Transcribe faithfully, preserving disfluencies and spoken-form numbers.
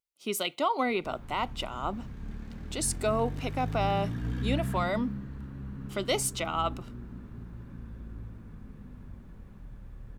he's like, don't worry about that job. Just go pick up a uniform for this job.